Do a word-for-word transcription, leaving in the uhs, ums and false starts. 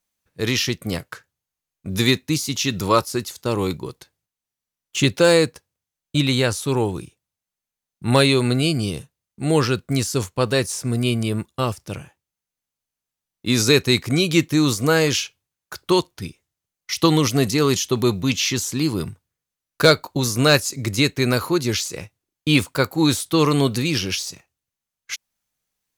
Решетняк. две тысячи двадцать второй год. Читает Илья Суровый. Мое мнение может не совпадать с мнением автора. Из этой книги ты узнаешь, кто ты, что нужно делать, чтобы быть счастливым, как узнать, где ты находишься и в какую сторону движешься,